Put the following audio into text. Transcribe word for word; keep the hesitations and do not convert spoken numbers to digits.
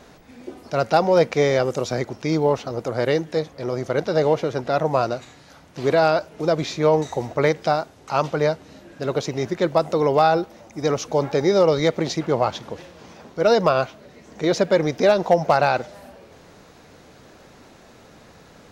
Tratamos de que a nuestros ejecutivos, a nuestros gerentes en los diferentes negocios de Central Romana tuviera una visión completa, amplia, de lo que significa el Pacto Global y de los contenidos de los diez principios básicos. Pero además, que ellos se permitieran comparar